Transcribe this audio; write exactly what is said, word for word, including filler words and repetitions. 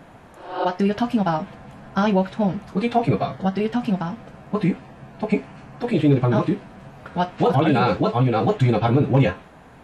What do you talking about? I walked home. What are you talking about? What do you talking about? What do you? Talking? talking 중인데 방금 what do you? What? What are you now? What are you now? What do you now? 발음은 what이야.